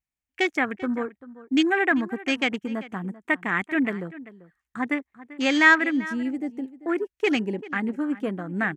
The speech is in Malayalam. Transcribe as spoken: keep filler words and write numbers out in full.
ചവിട്ടുമ്പോൾ നിങ്ങളുടെ മുഖത്തേക്ക് അടിക്കുന്ന തണുത്ത കാറ്റുണ്ടല്ലോ, അത് എല്ലാവരും ജീവിതത്തിൽ ഒരിക്കലെങ്കിലും അനുഭവിക്കേണ്ട ഒന്നാണ്.